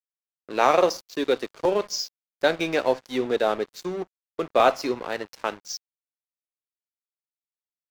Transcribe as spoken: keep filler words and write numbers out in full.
Lars zögerte kurz, dann ging er auf die junge Dame zu und bat sie um einen Tanz.